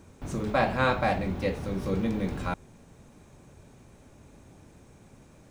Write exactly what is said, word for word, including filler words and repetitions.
ศูนย์ แปด ห้า แปด หนึ่ง เจ็ด ศูนย์ ศูนย์ หนึ่ง หนึ่งครับ